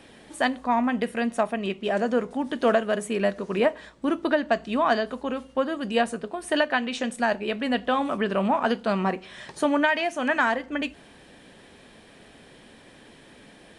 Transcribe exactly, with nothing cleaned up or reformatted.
and common difference of an A P அதாவது ஒரு கூட்டு தொடர் வரிசையில் இருக்கக்கூடிய உறுப்புகள் பற்றியும் அதில் இருக்கக்கூடிய பொது வித்தியாசத்துக்கும் சில கண்டிஷன்ஸ்லாம் இருக்குது. எப்படி இந்த டேர்ம் எழுதுகிறோமோ அதுக்கு தகுந்த மாதிரி. ஸோ முன்னாடியே சொன்ன நான் அரித்மெட்டிக்